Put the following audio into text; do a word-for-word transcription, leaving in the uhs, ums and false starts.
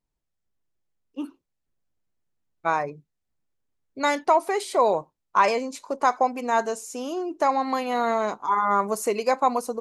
Vai. Não, então fechou. Aí a gente tá combinado assim, então amanhã ah, você liga pra moça